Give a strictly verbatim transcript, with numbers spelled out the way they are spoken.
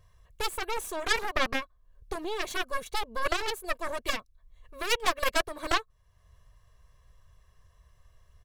ते सगळं सोडा हो बाबा. तुम्ही अशा गोष्टी बोलायलाच नको होत्या. वेड लागलाय का तुम्हाला?